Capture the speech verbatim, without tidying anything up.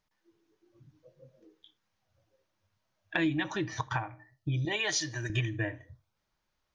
Ayen akk i d-teqqar yella-as-d deg lbal.